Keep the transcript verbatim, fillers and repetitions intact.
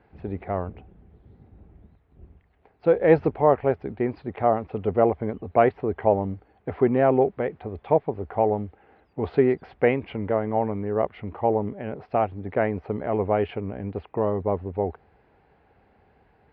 density current. So as the pyroclastic density currents are developing at the base of the column, if we now look back to the top of the column, we'll see expansion going on in the eruption column, and it's starting to gain some elevation and just grow above the volcano.